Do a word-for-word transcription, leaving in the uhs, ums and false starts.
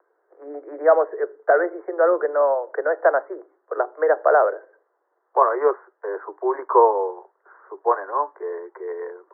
y, y digamos, eh, tal vez diciendo algo que no que no es tan así, por las meras palabras. Bueno, ellos, eh, su público supone, ¿no?, que, que